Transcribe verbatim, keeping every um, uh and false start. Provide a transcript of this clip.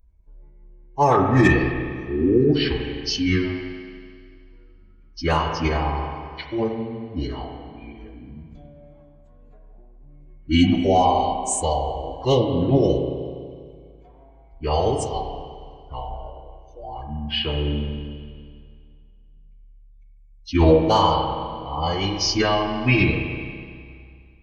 二月湖水清，家家春鸟鸣。林花扫更落，瑶草到还生。酒伴来相面，